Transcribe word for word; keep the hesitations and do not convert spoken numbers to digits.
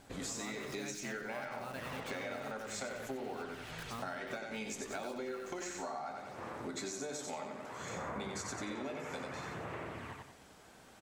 You see it is here now, okay, at one hundred percent forward. All right, that means the elevator push rod, which is this one, needs to be lengthened.